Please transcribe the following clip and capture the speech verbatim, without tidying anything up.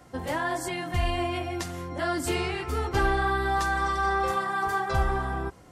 Viaje